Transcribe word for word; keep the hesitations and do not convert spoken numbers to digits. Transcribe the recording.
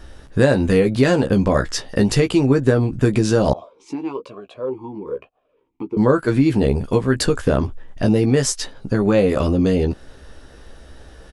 Then they again embarked, and taking with them the gazelle, set out to return homeward. But the murk of evening overtook them, and they missed their way on the main.